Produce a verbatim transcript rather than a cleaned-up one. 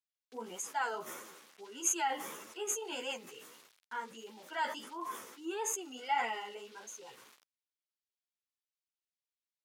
Un Estado policial es inherente, antidemocrático y es similar a la ley marcial.